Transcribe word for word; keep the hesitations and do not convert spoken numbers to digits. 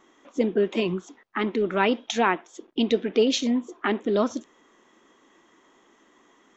simple things and to write tracts, interpretations, and philosophy.